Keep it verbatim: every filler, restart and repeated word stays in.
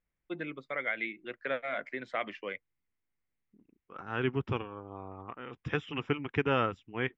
ده اللي بتفرج عليه، غير كده هتلاقيني صعب شويه. هاري بوتر آه، تحس انه فيلم كده اسمه ايه،